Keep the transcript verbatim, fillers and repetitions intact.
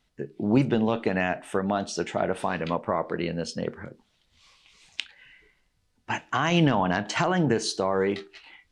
we've been looking at for months to try to find him a property in this neighborhood. But I know, and I'm telling this story